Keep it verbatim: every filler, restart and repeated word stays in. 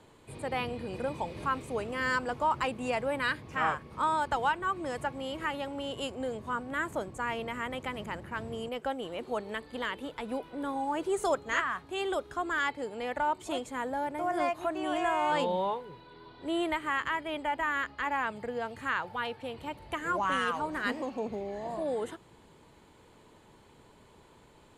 แสดงถึงเรื่องของความสวยงามแล้วก็ไอเดียด้วยนะค่ะเออแต่ว่านอกเหนือจากนี้ค่ะยังมีอีกหนึ่งความน่าสนใจนะคะในการแข่งขันครั้งนี้เนี่ยก็หนีไม่พ้นนักกีฬาที่อายุน้อยที่สุดนะที่หลุดเข้ามาถึงในรอบชิงชนะเลิศนั่นคือคนนี้เลยนี่นะคะอารินรดาอารามเรืองค่ะวัยเพียงแค่เก้าปีเท่านั้นโอ้โห